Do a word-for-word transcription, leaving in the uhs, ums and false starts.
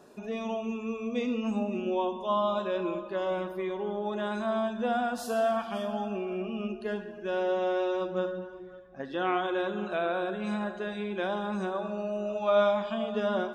منذر منهم وقال الكافرون هذا ساحر كذاب أجعل الآلهة إلها واحدا